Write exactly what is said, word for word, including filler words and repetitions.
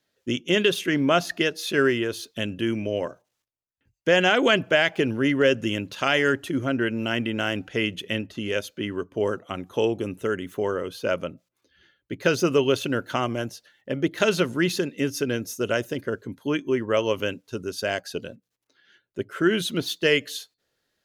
The industry must get serious and do more. Ben, I went back and reread the entire two hundred ninety-nine page N T S B report on Colgan thirty-four oh seven. Because of the listener comments and because of recent incidents that I think are completely relevant to this accident. The crew's mistakes